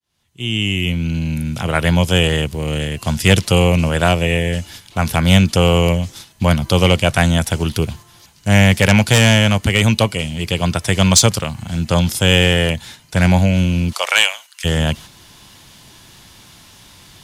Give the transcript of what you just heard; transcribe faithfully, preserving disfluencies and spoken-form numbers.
Y mmm, hablaremos de pues, conciertos, novedades, lanzamientos, bueno, todo lo que atañe a esta cultura. Eh, queremos que nos peguéis un toque y que contactéis con nosotros. Entonces tenemos un correo que